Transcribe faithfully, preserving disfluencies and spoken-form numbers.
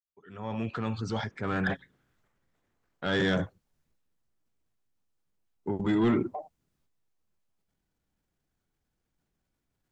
ان هو ممكن انقذ واحد كمان. ايوه. وبيقول